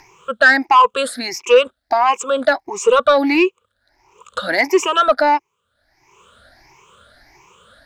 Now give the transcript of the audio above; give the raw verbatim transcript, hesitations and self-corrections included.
Time पावपी Swiss train पांच मिनटां उसरां पावली. खरेंच दिसना म्हाका.